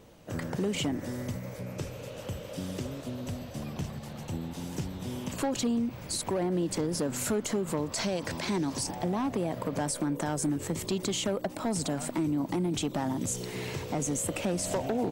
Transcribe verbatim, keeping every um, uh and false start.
Lucian. fourteen square meters of photovoltaic panels allow the Equabus one thousand fifty to show a positive annual energy balance, as is the case for all